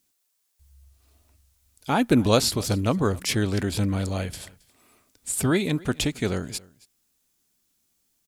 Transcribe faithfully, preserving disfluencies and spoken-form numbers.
I've been blessed with a number of cheerleaders in my life. Three in particular